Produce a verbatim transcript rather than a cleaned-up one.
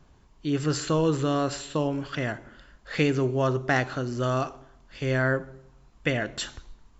If so, the same hair. His was back the hair belt.